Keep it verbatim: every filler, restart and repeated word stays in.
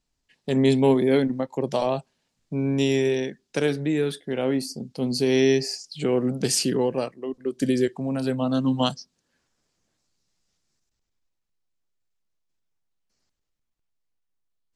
el mismo video y no me acordaba ni de tres videos que hubiera visto. Entonces yo decidí borrarlo, lo utilicé como una semana nomás.